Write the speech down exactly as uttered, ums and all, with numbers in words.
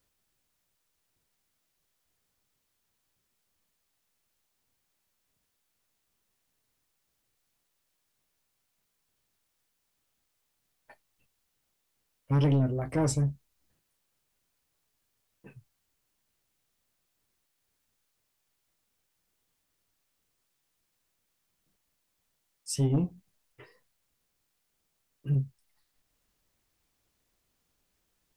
Arreglar la casa. Sí.